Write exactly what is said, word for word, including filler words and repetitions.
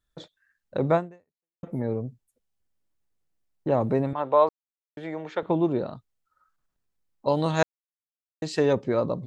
E, ben de yapmıyorum. Ya benim hani bazı yüzü yumuşak olur ya. Onu her şey yapıyor adam.